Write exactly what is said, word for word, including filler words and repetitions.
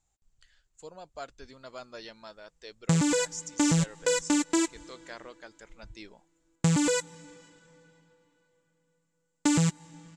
Forma parte de una banda llamada The Broadcast Disturbance, que toca rock alternativo.